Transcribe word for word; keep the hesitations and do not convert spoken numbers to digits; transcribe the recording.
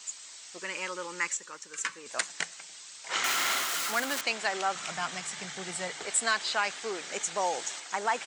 We're going to add a little Mexico to the sofrito. One of the things I love about Mexican food is that it's not shy food. It's bold. I like